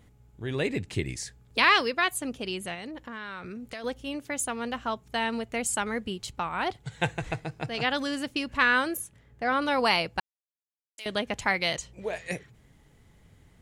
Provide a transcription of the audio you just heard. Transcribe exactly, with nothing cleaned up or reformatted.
related kitties. Yeah, we brought some kitties in. Um, they're looking for someone to help them with their summer beach bod. They got to lose a few pounds. They're on their way, but they're like a target. What?